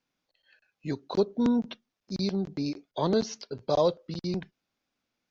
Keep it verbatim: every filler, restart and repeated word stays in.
You couldn't even be honest about being